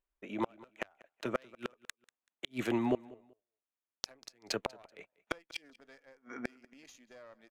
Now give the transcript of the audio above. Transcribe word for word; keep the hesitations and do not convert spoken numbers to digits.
that you might look at, do they look even more tempting to buy? They do, but it, uh, the, the issue there, I mean,